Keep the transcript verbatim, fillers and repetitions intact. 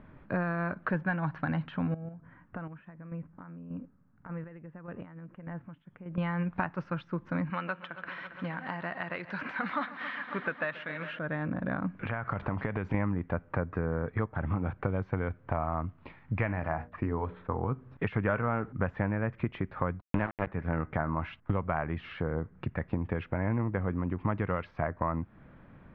közben ott van egy csomó tanulság, ami, ami, amivel igazából élnünk kéne. Ez most csak egy ilyen pátoszos cucc, amit mondok, csak ja, erre, erre jutottam a kutatásaim során. Erre. Rá akartam kérdezni, említetted jó pár mondattal ezelőtt a generáció szót, és hogy arról beszélnél egy kicsit, hogy nem feltétlenül kell most globális kitekintésben élnünk, de hogy mondjuk Magyarországon